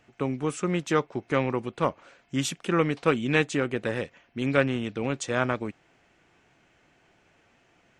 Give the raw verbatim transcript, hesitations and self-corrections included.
동부 수미 지역 국경으로부터 이십 킬로미터 이내 지역에 대해 민간인 이동을 제한하고 있습니다.